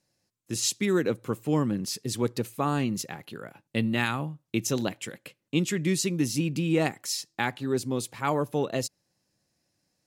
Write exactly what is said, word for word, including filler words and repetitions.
The spirit of performance is what defines Acura, and now it's electric. Introducing the Z D X, Acura's most powerful S U V.